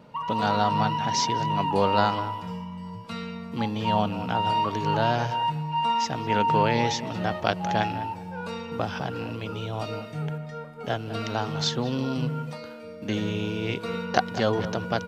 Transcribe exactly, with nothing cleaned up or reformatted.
pengalaman hasil ngebolang minion. Alhamdulillah sambil goes mendapatkan bahan minion dan langsung di tak jauh tempat